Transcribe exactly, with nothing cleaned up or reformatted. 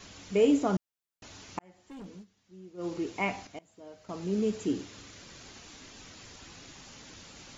Based on that, I think we will react as a community.